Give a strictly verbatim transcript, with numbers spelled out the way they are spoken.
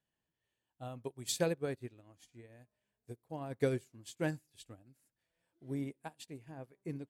Um, but we celebrated last year. The choir goes from strength to strength. We actually have, in the